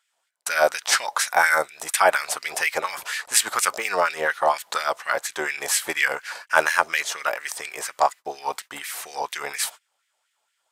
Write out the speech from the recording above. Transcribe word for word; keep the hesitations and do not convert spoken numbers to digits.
uh, the chocks and the tie downs have been taken off. This is because I've been around the aircraft uh, prior to doing this video, and I have made sure that everything is above board before doing this